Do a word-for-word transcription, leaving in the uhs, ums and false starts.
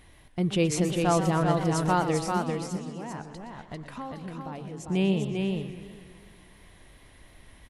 And Jason, and Jason fell down fell at his down father's, father's knees and wept and called him by his name. name.